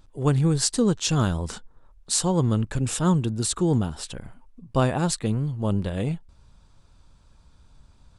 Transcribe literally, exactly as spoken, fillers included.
When he was still a child, Solomon confounded the schoolmaster by asking one day,